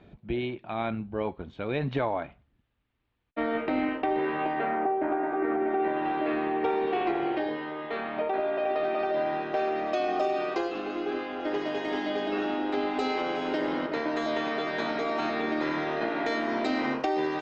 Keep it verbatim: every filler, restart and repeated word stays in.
be unbroken. So enjoy.